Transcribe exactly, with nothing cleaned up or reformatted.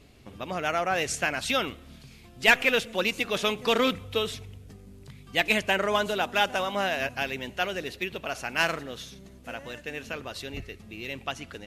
Vamos a hablar ahora de esta nación. Ya que los políticos son corruptos, ya que se están robando la plata, vamos a alimentarlos del Espíritu para sanarnos, para poder tener salvación y vivir en paz y con